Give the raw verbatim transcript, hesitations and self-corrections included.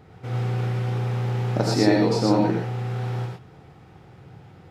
That's the angle cylinder.